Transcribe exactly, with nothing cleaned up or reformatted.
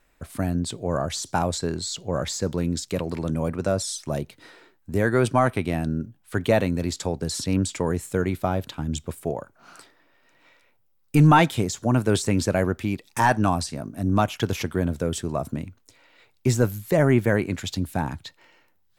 our friends or our spouses or our siblings get a little annoyed with us, like, there goes Mark again, forgetting that he's told this same story thirty-five times before. In my case, one of those things that I repeat ad nauseum, and much to the chagrin of those who love me, is the very, very interesting fact